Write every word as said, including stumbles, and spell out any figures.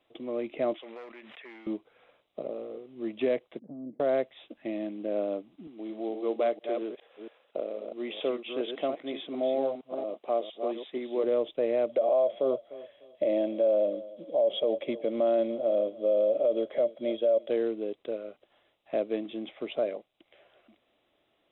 ultimately, council voted to uh, reject the contracts, and uh, we will go back to the, uh, research this company some more, uh, possibly see what else they have to offer, and uh, also keep in mind of uh, other companies out there that uh, have engines for sale.